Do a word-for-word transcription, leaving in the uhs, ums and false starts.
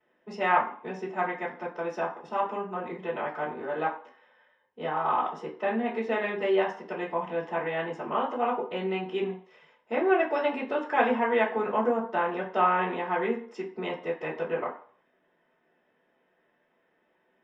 Ja sitten Harry kertoi, että oli saapu- saapunut noin yhden aikaan yöllä. Ja sitten he kyselivät, miten jästit oli kohdellut Harryä niin samalla tavalla kuin ennenkin. Hermione kuitenkin tutkaili Harryä kuin odottaen jotain, ja Harry sitten mietti, että ei todella